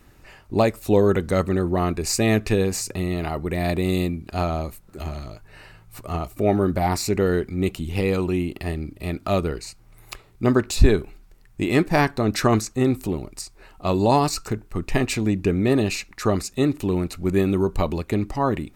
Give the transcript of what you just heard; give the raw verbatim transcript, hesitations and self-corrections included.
like Florida Governor Ron DeSantis, and I would add in uh, uh, uh, former Ambassador Nikki Haley and, and others. Number two, the impact on Trump's influence. A loss could potentially diminish Trump's influence within the Republican Party.